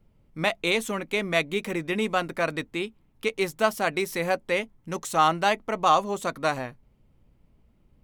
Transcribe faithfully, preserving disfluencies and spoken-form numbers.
ਮੈਂ ਇਹ ਸੁਣ ਕੇ ਮੈਗੀ ਖ਼ਰੀਦਣੀ ਬੰਦ ਕਰ ਦਿੱਤੀ ਕਿ ਇਸਦਾ ਸਾਡੀ ਸਿਹਤ 'ਤੇ ਨੁਕਸਾਨਦਾਇਕ ਪ੍ਰਭਾਵ ਹੋ ਸਕਦਾ ਹੈ।